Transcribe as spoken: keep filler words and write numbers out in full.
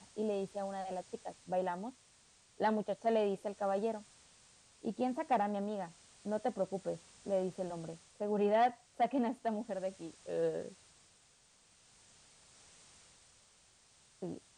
y le dice a una de las chicas, ¿bailamos? La muchacha le dice al caballero, ¿y quién sacará a mi amiga? No te preocupes, le dice el hombre. Seguridad, saquen a esta mujer de aquí. Uh. Sí.